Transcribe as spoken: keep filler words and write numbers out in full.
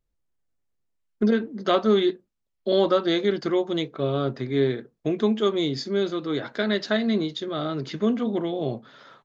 근데 나도, 이- 어, 나도 얘기를 들어보니까 되게 공통점이 있으면서도 약간의 차이는 있지만 기본적으로